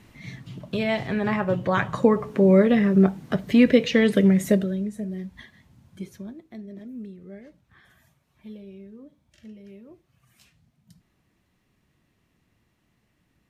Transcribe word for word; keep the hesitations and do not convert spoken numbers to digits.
Yeah, and then I have a black cork board. I have my, a few pictures, like my siblings, and then this one, and then a mirror. Hello, hello.